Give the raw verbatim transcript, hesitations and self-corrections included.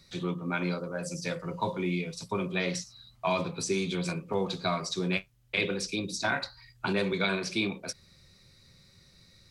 group and many other residents there for a couple of years to put in place all the procedures and protocols to enable a scheme to start. And then we got in a scheme